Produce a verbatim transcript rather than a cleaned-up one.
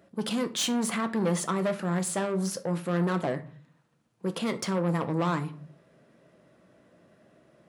We can't choose happiness either for ourselves or for another. We can't tell where that will lie.